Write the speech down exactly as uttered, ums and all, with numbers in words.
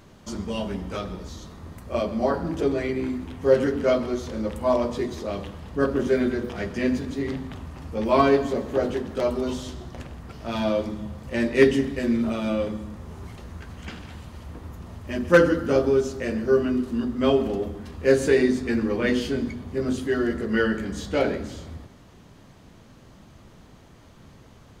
involving Douglas. Uh, Martin Delany, Frederick Douglass, and the politics of representative identity, the lives of Frederick Douglass, um, and, edu and, uh, and Frederick Douglass and Herman Melville, Essays in Relation, Hemispheric American Studies.